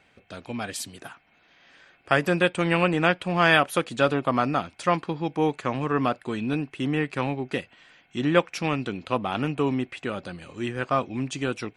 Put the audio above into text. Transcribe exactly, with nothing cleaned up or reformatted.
였다고 말했습니다. 바이든 대통령은 이날 통화에 앞서 기자들과 만나 트럼프 후보 경호를 맡고 있는 비밀 경호국에 인력 충원 등 더 많은 도움이 필요하다며 의회가 움직여줄